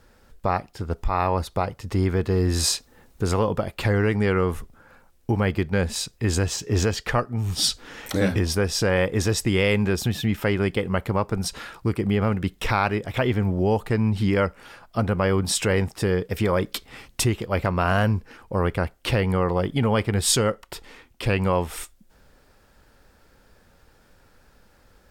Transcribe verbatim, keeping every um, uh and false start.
back to the palace, back to David, is there's a little bit of cowering there of, oh my goodness, is this is this curtains? Yeah. Is this uh, is this the end? Is this me finally getting my comeuppance? Look at me, I'm having to be carried. I can't even walk in here under my own strength to, if you like, take it like a man or like a king or like, you know, like an usurped king of